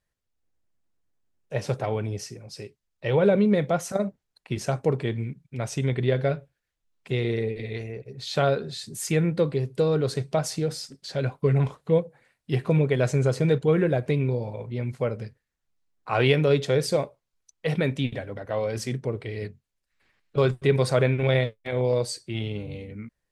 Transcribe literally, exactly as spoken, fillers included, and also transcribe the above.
Eso está buenísimo, sí. E igual a mí me pasa, quizás porque nací y me crié acá, que ya siento que todos los espacios ya los conozco y es como que la sensación de pueblo la tengo bien fuerte. Habiendo dicho eso, es mentira lo que acabo de decir porque todo el tiempo se abren nuevos y